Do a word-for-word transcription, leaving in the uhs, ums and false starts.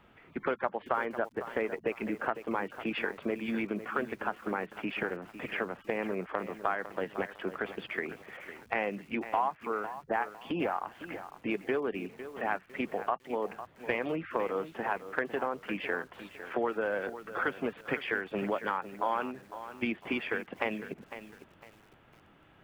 You put a couple signs up that say that they can do customized T-shirts. Maybe you even print a customized T-shirt of a picture of a family in front of a fireplace next to a Christmas tree. And you offer that kiosk the ability to have people upload family photos to have printed on T-shirts for the Christmas pictures and whatnot on these T-shirts. And